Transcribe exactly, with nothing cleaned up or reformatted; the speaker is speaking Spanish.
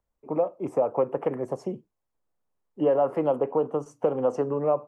película y se da cuenta que él no es así. Y él al final de cuentas termina siendo una